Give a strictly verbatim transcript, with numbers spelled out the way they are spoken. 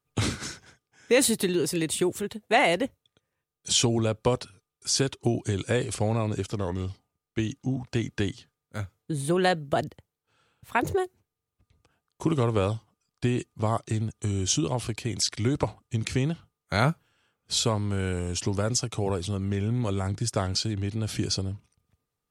Jeg synes, det lyder så lidt sjovt. Hvad er det? Solabod. Z O L A, fornavnet, efternavnet. B U D D. Ja. Solabod. Franskmand? Kunne det godt have været. Det var en øh, sydafrikansk løber, en kvinde, ja. som øh, slog verdensrekorder i sådan noget mellem- og langdistance i midten af firserne.